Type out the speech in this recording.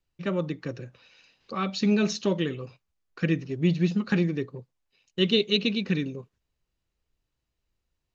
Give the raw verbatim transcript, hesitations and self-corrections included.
का बहुत दिक्कत है। तो आप सिंगल स्टॉक ले लो खरीद के, बीच बीच में खरीद के देखो, एक एक एक एक ही खरीद लो।